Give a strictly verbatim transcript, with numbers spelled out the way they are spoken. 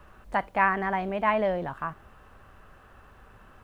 จัดการอะไรไม่ได้เลยเหรอคะ